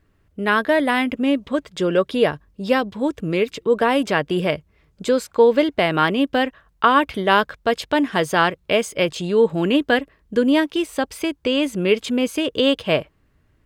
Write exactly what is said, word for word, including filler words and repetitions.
नागालैंड में भुत जोलोकिया या भूत मिर्च उगाई जाती है, जो स्कोविल पैमाने पर आठ लाख पचपन हजार एस एच यू होने पर दुनिया की सबसे तेज़ मिर्च में से एक है।